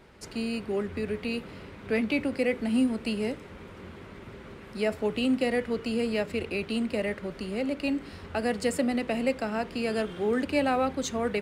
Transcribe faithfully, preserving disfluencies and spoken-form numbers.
इसकी gold purity बाईस carat नहीं होती है, या चौदह कैरेट होती है या फिर अठारह कैरेट होती है। लेकिन अगर जैसे मैंने पहले कहा कि अगर गोल्ड के अलावा कुछ और